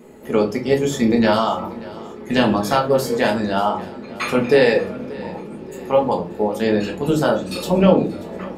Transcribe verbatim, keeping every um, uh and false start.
필요 어떻게 해줄 수 있느냐, 그냥 막상한 걸 쓰지 않느냐, 절대 뭐 그런 건 없고, 저희는 이제 호두산 청룡